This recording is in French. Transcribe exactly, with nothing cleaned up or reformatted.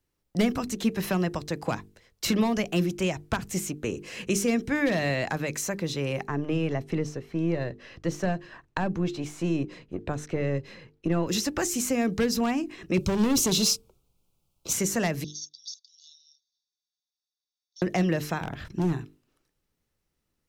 n'importe qui peut faire n'importe quoi. Tout le monde est invité à participer. Et c'est un peu euh, avec ça que j'ai amené la philosophie euh, de ça à Bouge d'ici. Parce que, you know, je sais pas si c'est un besoin, mais pour nous, c'est juste, c'est ça la vie. On aime le faire. Yeah.